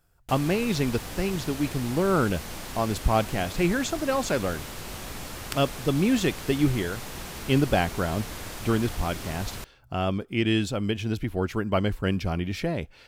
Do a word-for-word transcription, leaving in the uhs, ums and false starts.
Amazing the things that we can learn on this podcast. Hey, here's something else I learned. Uh, the music that you hear in the background during this podcast, um, it is, I mentioned this before, it's written by my friend Johnny Deshay.